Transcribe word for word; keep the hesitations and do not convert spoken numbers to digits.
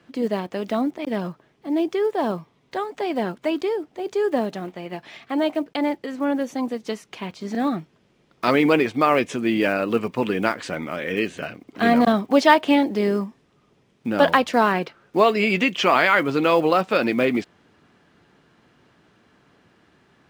do that, though, don't they, though? And they do, though. Don't they, though? They do. They do, though, don't they, though? And they and it is one of those things that just catches it on. I mean, when it's married to the uh, Liverpudlian accent, it is. Uh, I know. know, which I can't do. No. But I tried. Well, you did try. It was a noble effort, and it made me...